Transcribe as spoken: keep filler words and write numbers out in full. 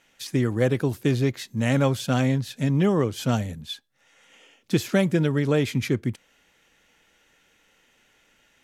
theoretical physics, nanoscience, and neuroscience to strengthen the relationship between